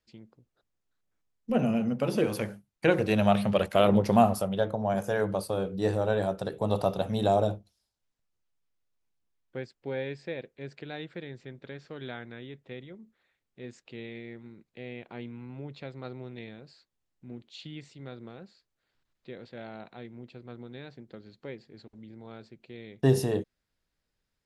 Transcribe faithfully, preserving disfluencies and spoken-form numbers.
cinco. Bueno, me parece, o sea, creo que tiene margen para escalar mucho más. O sea, mirá cómo Ethereum pasó de diez dólares a tres, ¿cuánto está? Tres mil ahora. Pues puede ser. Es que la diferencia entre Solana y Ethereum es que mm, eh, hay muchas más monedas, muchísimas más. que- O sea, hay muchas más monedas, entonces pues eso mismo hace que, Sí, sí.